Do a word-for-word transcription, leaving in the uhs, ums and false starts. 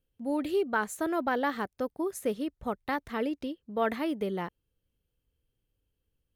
ବୁଢ଼ୀ ବାସନବାଲା ହାତକୁ ସେହି ଫଟା ଥାଳିଟି ବଢ଼ାଇ ଦେଲା ।